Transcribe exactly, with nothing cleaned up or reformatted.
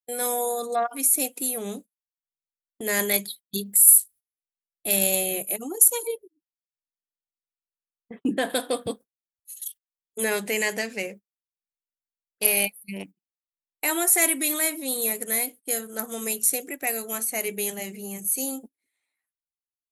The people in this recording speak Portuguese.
no Love cento e um, na Netflix. É, é uma série. Não, não tem nada a ver. É, é uma série bem levinha, né? Que eu normalmente sempre pego alguma série bem levinha assim.